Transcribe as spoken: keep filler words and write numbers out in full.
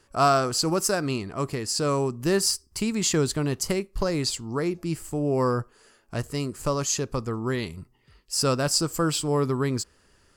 Uh, so what's that mean? Okay, so this T V show is going to take place right before, I think, Fellowship of the Ring. So that's the first Lord of the Rings.